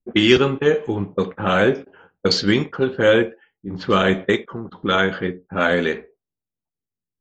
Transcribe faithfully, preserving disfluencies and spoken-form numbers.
Studierende unterteilt das Winkelfeld in zwei deckungsgleiche Teile.